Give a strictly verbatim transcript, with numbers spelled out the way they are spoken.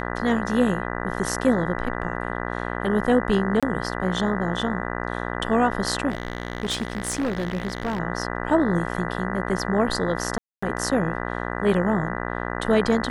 Thénardier, with the skill of a pickpocket, and without being noticed by Jean Valjean, tore off a strip, which he concealed under his blouse, probably thinking that this morsel of stuff might serve, later on, to identify